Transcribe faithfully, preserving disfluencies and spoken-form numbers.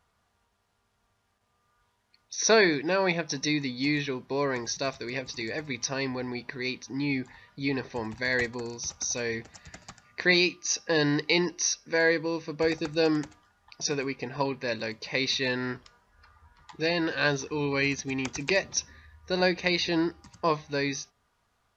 So now we have to do the usual boring stuff that we have to do every time when we create new uniform variables. So create an int variable for both of them so that we can hold their location. Then, as always, we need to get the location of those